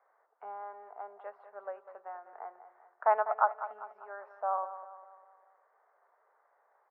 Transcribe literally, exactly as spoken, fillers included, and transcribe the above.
and and just relate to them and kind of appease yourself